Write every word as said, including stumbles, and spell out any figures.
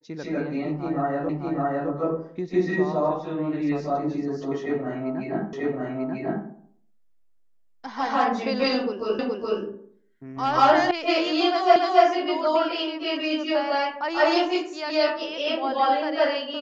अच्छी लगती हैं कि हाँ यार कि हाँ यार मतलब किस किस हिसाब से हिसाब से उन्होंने उन्होंने ये ये सारी सारी चीजें चीजें सोच के सोच के बनाई बनाई होंगी ना। बनाई होंगी ना। हाँ हाँ जी, जी बिल्कुल बिल्कुल बिल्कुल। और और फिर फिर ये तो ये तो वैसे भी वैसे भी दो दो टीम टीम के के बीच बीच ही ही होता होता है। है और और ये ये फिक्स फिक्स किया किया कि कि एक एक बॉलिंग बॉलिंग करेगी करेगी